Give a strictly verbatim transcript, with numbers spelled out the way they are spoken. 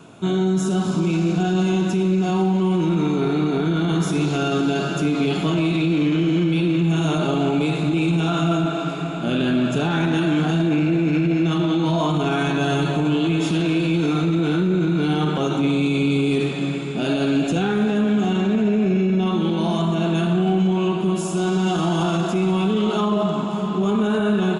ننسخ من آية أو ننسها نأت بخير منها أو مثلها ألم تعلم أن الله على كل شيء قدير ألم تعلم أن الله له ملك السماوات والأرض وما لكم